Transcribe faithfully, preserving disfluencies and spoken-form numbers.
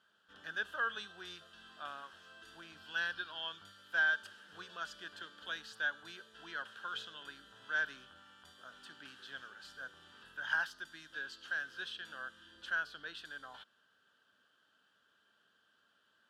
And then thirdly, we, uh, we've landed on that we must get to a place that we, we are personally ready uh, to be generous. That there has to be this transition or transformation in our